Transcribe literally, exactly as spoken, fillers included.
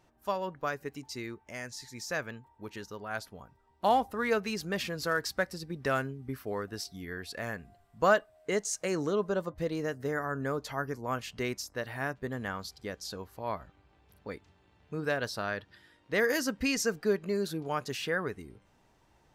followed by fifty-two and sixty-seven, which is the last one. All three of these missions are expected to be done before this year's end. But it's a little bit of a pity that there are no target launch dates that have been announced yet so far. Wait, move that aside. There is a piece of good news we want to share with you.